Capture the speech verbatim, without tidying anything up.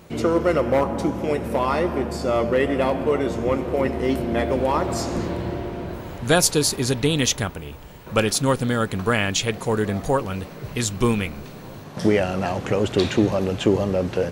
Turbine, a Mark two point five. Its uh, rated output is one point eight megawatts. Vestas is a Danish company, but its North American branch, headquartered in Portland, is booming. We are now close to two hundred, two hundred